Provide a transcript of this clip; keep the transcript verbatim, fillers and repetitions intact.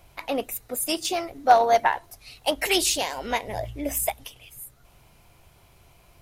en Exposition Boulevard en Christian Manor, Los Ángeles.